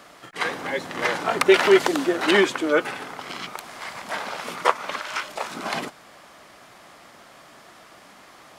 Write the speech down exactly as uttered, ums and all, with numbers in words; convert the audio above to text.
Nice play. I think we can get used to it.